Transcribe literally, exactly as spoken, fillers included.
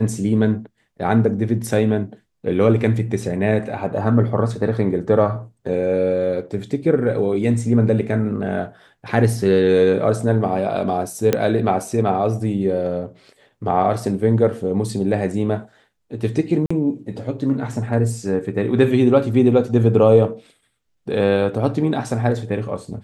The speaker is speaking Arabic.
ليمان، عندك ديفيد سايمون اللي هو اللي كان في التسعينات احد اهم الحراس في تاريخ انجلترا. أه تفتكر يان سليمان ده اللي كان آه، حارس آه، ارسنال مع مع السير ألي- مع السير مع قصدي آه، مع ارسن فينجر في موسم اللا هزيمه. تفتكر مين تحط مين احسن حارس في تاريخ، وده في دلوقتي في دلوقتي ديفيد رايا. أه تحط مين احسن حارس في تاريخ ارسنال؟